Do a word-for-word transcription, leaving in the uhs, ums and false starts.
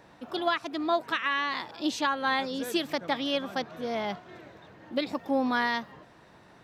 كل واحد بموقعه إن شاء الله يصير في التغيير بالحكومة.